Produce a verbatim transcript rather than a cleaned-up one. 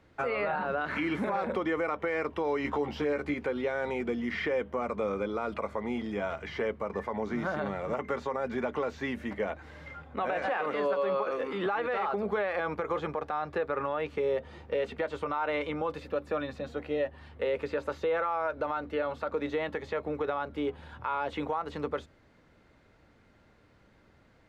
Il fatto di aver aperto i concerti italiani degli Shepard, dell'altra famiglia Shepard famosissima, da personaggi da classifica. No, beh, eh, certo, è stato il live è comunque è un percorso importante per noi, che eh, ci piace suonare in molte situazioni, nel senso che, eh, che sia stasera davanti a un sacco di gente, che sia comunque davanti a cinquanta cento persone.